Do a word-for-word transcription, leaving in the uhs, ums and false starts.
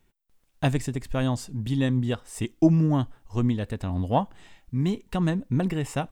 Avec cette expérience, Bill Laimbeer s'est au moins remis la tête à l'endroit, mais quand même, malgré ça,